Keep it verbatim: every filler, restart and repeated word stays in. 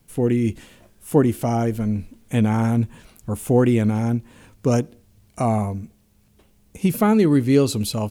forty, forty-five and, and on, or forty and on. But um, he finally reveals himself.